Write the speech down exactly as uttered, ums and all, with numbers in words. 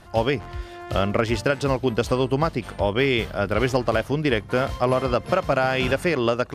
o bé enregistrats en el contestador automàtic, o bé a través del telèfon directe a l'hora de preparar i de fer la declaració.